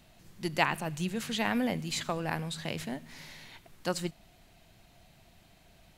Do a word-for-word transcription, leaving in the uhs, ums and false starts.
de data die we verzamelen en die scholen aan ons geven, dat we